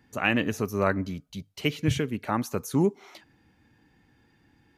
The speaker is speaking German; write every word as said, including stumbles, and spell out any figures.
Das eine ist sozusagen die, die technische, wie kam es dazu?